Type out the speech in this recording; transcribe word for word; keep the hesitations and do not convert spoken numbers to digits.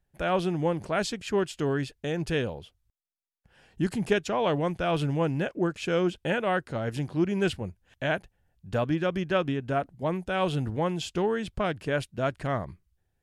one thousand one Classic Short Stories and Tales. You can catch all our one thousand one network shows and archives, including this one, at w w w dot one thousand one stories podcast dot com.